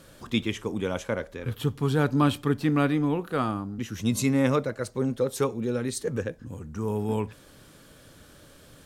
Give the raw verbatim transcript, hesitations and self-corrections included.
Ty těžko uděláš charakter. A co pořád máš proti mladým holkám? Když už nic jiného, tak aspoň to, co udělali z tebe. No dovol.